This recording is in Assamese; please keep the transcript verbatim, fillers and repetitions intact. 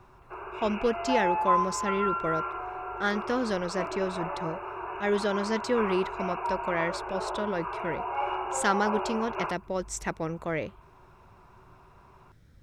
সম্পত্তি আৰু কৰ্মচাৰীৰ ওপৰত আন্তঃজনজাতীয় যুদ্ধ আৰু জনজাতীয় ৰেইড সমাপ্ত কৰাৰ স্পষ্ট লক্ষ্যৰে চামাগুটিঙত এটা পদ স্থাপন কৰে।